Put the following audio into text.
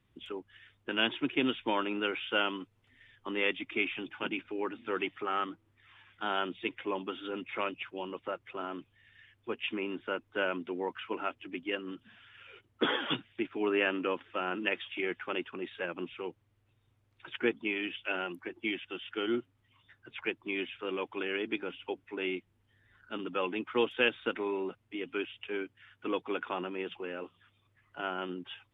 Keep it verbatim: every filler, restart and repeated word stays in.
So the announcement came this morning. There's um, on the Education twenty-four to thirty plan, and Saint Columba's is in tranche one of that plan, which means that um, the works will have to begin before the end of uh, next year, twenty twenty-seven. So it's great news, um, great news for the school. It's great news for the local area, because hopefully in the building process it'll be a boost to the local economy as well. And